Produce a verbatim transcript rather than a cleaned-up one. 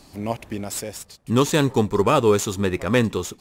No se han comprobado esos medicamentos